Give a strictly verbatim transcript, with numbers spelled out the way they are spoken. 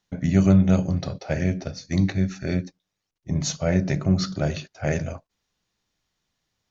Der Bierende unterteilt das Winkelfeld in zwei deckungsgleiche Teile.